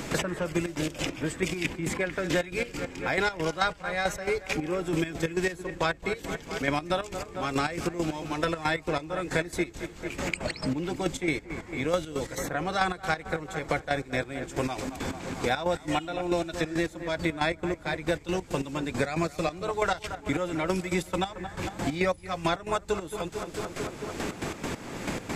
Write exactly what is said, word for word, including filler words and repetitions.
శాసనసభ్యుల దృష్టికి తీసుకెళ్లడం జరిగి అయినా వృధా ప్రయాసై ఈరోజు మేము తెలుగుదేశం పార్టీ మేమందరం మా నాయకులు మా మండల నాయకులు అందరం కలిసి ముందుకొచ్చి ఈరోజు ఒక శ్రమదాన కార్యక్రమం చేపట్టడానికి నిర్ణయించుకున్నాము. యావత్ మండలంలో ఉన్న తెలుగుదేశం పార్టీ నాయకులు కార్యకర్తలు కొంతమంది గ్రామస్తులు అందరూ కూడా ఈరోజు నడుము బిగిస్తున్నాం. ఈ యొక్క మరమ్మతులు